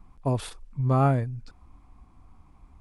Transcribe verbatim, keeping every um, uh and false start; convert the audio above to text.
of mind.